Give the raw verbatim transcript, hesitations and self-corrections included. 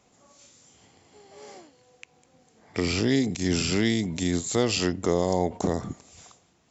жиги жиги зажигалка